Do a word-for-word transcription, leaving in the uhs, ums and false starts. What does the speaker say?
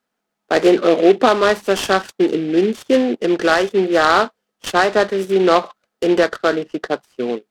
Bei den Europameisterschaften in München im gleichen Jahr scheiterte sie noch in der Qualifikation.